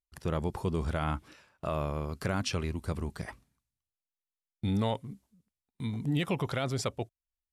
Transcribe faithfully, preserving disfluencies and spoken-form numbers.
ktorá v obchodoch hrá, kráčali ruka v ruke? No, niekoľkokrát sme sa